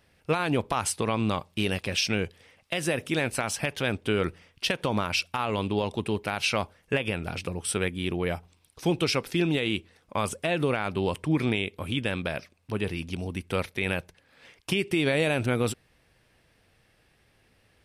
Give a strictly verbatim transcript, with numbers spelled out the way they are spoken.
Lánya Pásztor Anna énekesnő, ezerkilencszázhetventől Cseh Tamás állandó alkotótársa, legendás dalok szövegírója. Fontosabb filmjei az Eldorádó, a Turné, a Hídember vagy a Régi módi történet. Két éve jelent meg az